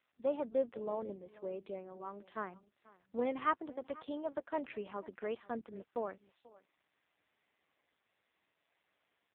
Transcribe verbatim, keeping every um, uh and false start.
They had lived alone in this way during a long time, when it happened that the king of the country held a great hunt in the forest.